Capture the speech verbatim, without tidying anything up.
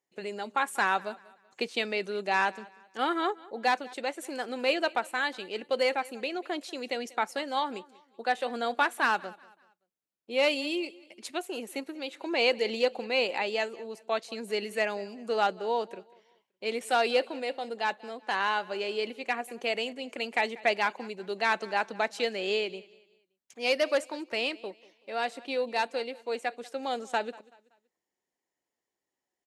Ele não passava, porque tinha medo do gato. Uhum. O gato tivesse assim, no meio da passagem, ele poderia estar assim, bem no cantinho e ter um espaço enorme, o cachorro não passava. E aí, tipo assim, simplesmente com medo, ele ia comer, aí as, os potinhos deles eram um do lado do outro, ele só ia comer quando o gato não tava, e aí ele ficava assim, querendo encrencar de pegar a comida do gato, o gato batia nele. E aí depois, com o tempo, eu acho que o gato ele foi se acostumando, sabe?